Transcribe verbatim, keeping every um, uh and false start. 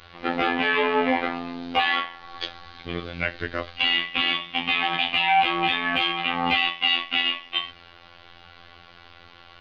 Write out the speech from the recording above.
Smooth and neck pickup.